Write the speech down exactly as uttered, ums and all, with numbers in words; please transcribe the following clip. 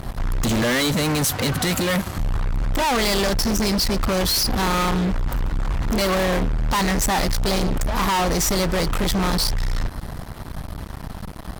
Did you learn anything in, in particular? Probably lots of things, because um, there were panels that explained how they celebrate Christmas